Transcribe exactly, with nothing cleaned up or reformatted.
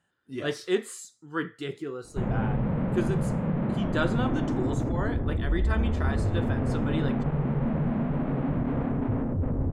Yes. Like, it's ridiculously bad. Because it's... He doesn't have the tools for it. Like, every time he tries to defend somebody, like...